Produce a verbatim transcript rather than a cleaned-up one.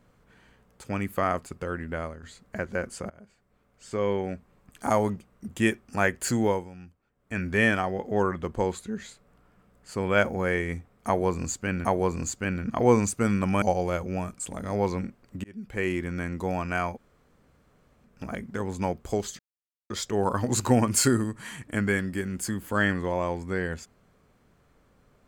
twenty-five to thirty dollars at that size. So I would get like two of them, and then I would order the posters. So that way I wasn't spending, I wasn't spending, I wasn't spending the money all at once. Like I wasn't getting paid and then going out. Like there was no poster store I was going to and then getting two frames while I was there.